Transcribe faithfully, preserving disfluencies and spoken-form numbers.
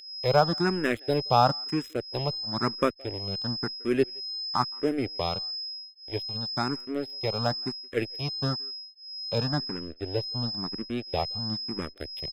Eravikulum National Park چھُ ستنمتھ مربع کلومیٹرن پٮ۪ٹھ پھٔہلِتھ اکھ قومی پارک یۄس ہندوستانس منٛز کیرالہ کِس اڈکی تہٕ ایرناکولم ضلعس منٛز مغربی گھاٹن نِش واقع چھےٚ۔